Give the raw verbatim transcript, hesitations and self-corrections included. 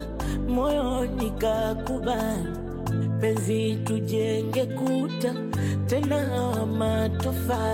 moyo nikakubali, penzi tujenge kuta tena matofali.